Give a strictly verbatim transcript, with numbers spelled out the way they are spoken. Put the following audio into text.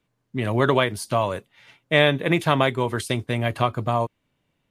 you know, where do I install it? And anytime I go over SyncThing, I talk about